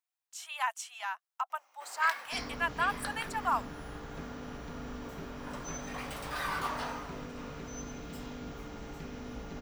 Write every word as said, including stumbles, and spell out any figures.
छिया छिया अपन पोशाक के एना दांत से नहीं चबाओ।